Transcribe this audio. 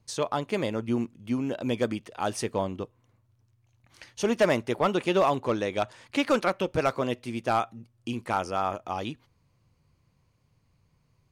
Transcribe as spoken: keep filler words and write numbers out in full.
anche meno di un, di un megabit al secondo. Solitamente quando chiedo a un collega che contratto per la connettività in casa hai,